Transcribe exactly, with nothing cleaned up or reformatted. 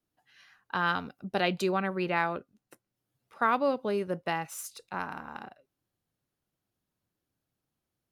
Um, but I do want to read out probably the best uh,